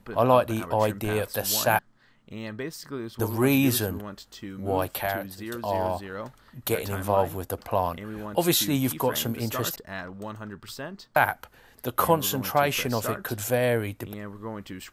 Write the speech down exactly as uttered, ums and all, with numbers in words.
I like the idea of the sat. And basically, the reason why characters are getting involved with the plant. Obviously, you've got some interest at one hundred percent. App. The concentration of it could vary. And we're going to